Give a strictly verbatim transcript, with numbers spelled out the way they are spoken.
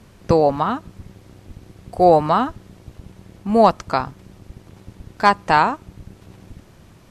Тома, кома, мотка, кота,